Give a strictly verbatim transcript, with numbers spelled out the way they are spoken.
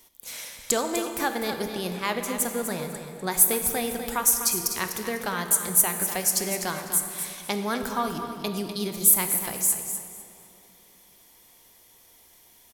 Don't make a covenant with the inhabitants of the land, lest they play the prostitute after their gods and sacrifice to their gods, and one call you, and you eat of his sacrifice.